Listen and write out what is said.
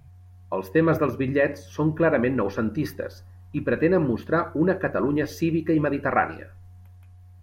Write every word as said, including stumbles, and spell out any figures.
Els temes dels bitllets són clarament noucentistes i pretenen mostrar una Catalunya cívica i mediterrània.